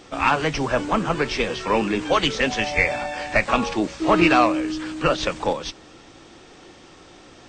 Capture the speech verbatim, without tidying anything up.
I'll let you have one hundred shares for only forty cents a share. That comes to forty dollars. Plus, of course,